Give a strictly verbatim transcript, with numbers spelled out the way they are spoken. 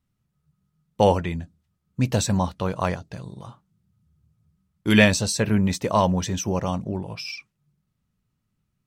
Pohdin, mitä se mahtoi ajatella. Yleensä se rynnisti aamuisin suoraan ulos.